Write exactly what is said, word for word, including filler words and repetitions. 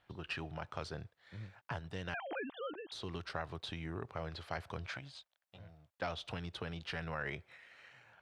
to go chill with my cousin. Mm-hmm. And then I solo traveled to Europe. I went to five countries. And that was twenty twenty January.